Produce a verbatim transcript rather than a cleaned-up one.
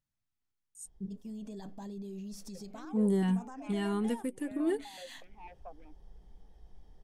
Sécurité, la parler de justice, c'est pas bon. Ya, ¿y a dónde fuiste a comer?